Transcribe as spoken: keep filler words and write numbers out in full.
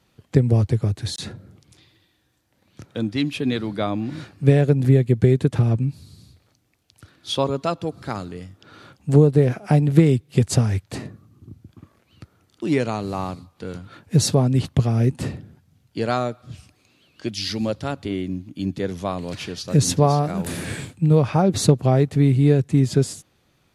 dem Worte Gottes. În timp ce ne rugam, während wir gebetet haben, s-a arătat o cale. Wurde ein Weg gezeigt. Nu era largă. Es war nicht breit. Era cât jumătate în intervalul acesta. Es war nur halb so breit wie hier dieses